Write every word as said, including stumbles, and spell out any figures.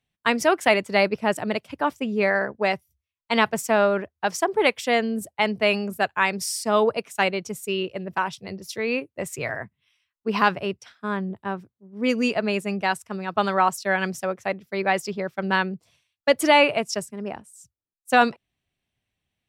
I'm so excited today because I'm going to kick off the year with an episode of some predictions and things that I'm so excited to see in the fashion industry this year. We have a ton of really amazing guests coming up on the roster, and I'm so excited for you guys to hear from them. But today, it's just going to be us. So I'm